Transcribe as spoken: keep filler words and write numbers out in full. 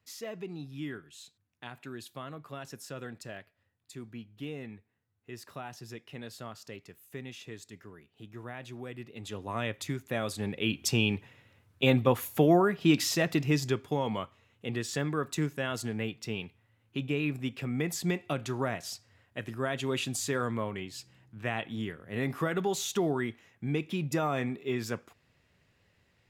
seven years after his final class at Southern Tech to begin his classes at Kennesaw State to finish his degree. He graduated in July of two thousand eighteen, and before he accepted his diploma in December of two thousand eighteen, he gave the commencement address at the graduation ceremonies that year. An incredible story. Mickey Dunn is a